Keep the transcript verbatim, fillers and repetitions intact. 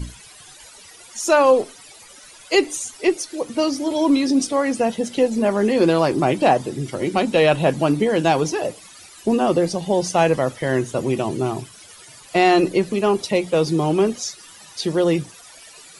So it's it's those little amusing stories that his kids never knew. And they're like, my dad didn't drink. My dad had one beer and that was it. Well, no, there's a whole side of our parents that we don't know. And if we don't take those moments to really